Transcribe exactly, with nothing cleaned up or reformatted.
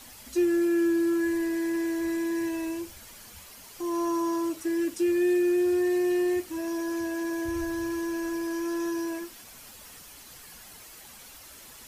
do it, all to do it there.